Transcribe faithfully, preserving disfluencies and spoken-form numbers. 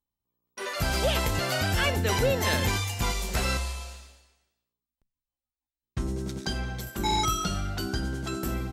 Yes, I'm the winner.